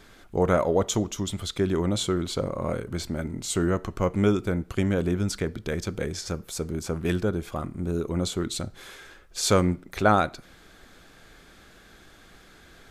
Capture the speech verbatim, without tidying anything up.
hvor der er over to tusind forskellige undersøgelser, og hvis man søger på PubMed, den primære lægevidenskabelige database, så, så, så vælter det frem med undersøgelser, som klart